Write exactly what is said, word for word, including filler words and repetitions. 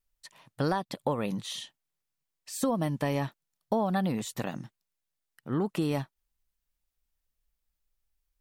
Blood Orange. Suomentaja Oona Nyström. Lukija